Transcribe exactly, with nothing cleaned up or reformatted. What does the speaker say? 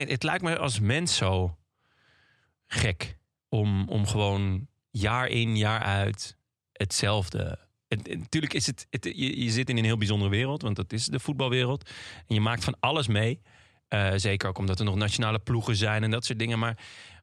Het lijkt me als mens zo gek om, om gewoon jaar in, jaar uit hetzelfde. En, en, natuurlijk is het, het je, je zit in een heel bijzondere wereld, want dat is de voetbalwereld. En je maakt van alles mee. Uh, zeker ook omdat er nog nationale ploegen zijn en dat soort dingen. Maar